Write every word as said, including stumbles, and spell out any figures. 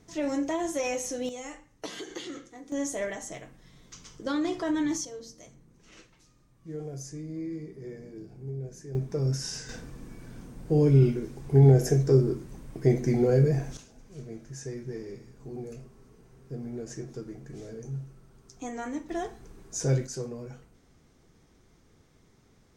Preguntas de su vida antes de ser bracero. ¿Dónde y cuándo nació usted? Yo nací en mil novecientos o el mil novecientos veintinueve, el veintiséis de junio de mil novecientos veintinueve, ¿no? ¿En dónde, perdón? Sarix, Sonora.